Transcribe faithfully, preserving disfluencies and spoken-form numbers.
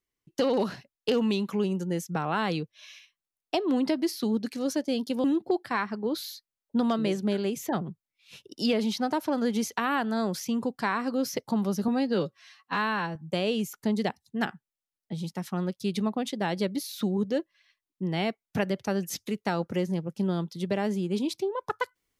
tô eu me incluindo nesse balaio, é muito absurdo que você tenha que cinco cargos numa mesma eleição. E a gente não tá falando de, ah, não, cinco cargos, como você comentou, ah, dez candidatos. Não, a gente tá falando aqui de uma quantidade absurda, né, para deputado distrital, por exemplo, aqui no âmbito de Brasília. A gente tem uma patacada